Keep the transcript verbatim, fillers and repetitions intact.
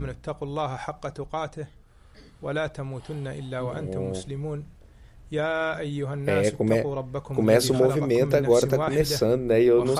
اتقوا الله حق تقاته ولا تموتن إلا وأنتم مسlimun. É, come, começa o movimento agora, tá começando, né? E eu não